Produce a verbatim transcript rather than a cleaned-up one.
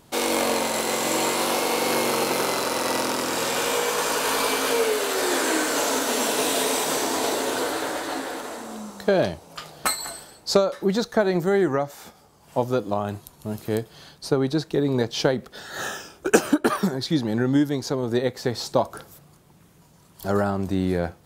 Okay, so we're just cutting very rough of that line. Okay, so we're just getting that shape, excuse me, and removing some of the excess stock around the uh,